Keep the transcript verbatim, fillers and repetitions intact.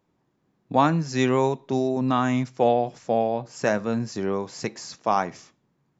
one zero two nine four four seven zero six five